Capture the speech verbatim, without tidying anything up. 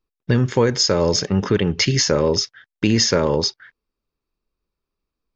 Lymphoid cells including T cells, B cells,